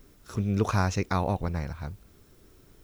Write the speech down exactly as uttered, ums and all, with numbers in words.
คุณลูกค้าเช็คเอาท์ออกวันไหนล่ะครับ